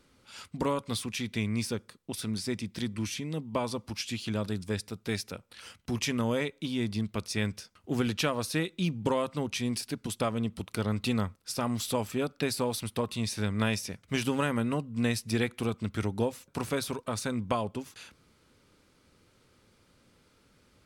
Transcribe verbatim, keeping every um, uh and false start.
Броят на случаите е нисък – осемдесет и три души на база почти хиляда и двеста теста. Починал е и един пациент. Увеличава се и броят на учениците, поставени под карантина. Само в София те са осемстотин и седемнайсет. Междувременно днес директорът на Пирогов, професор Асен Балтов,